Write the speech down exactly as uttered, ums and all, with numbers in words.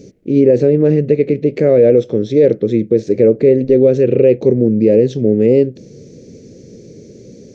Y esa misma gente que criticaba iba a los conciertos y pues creo que él llegó a ser récord mundial en su momento.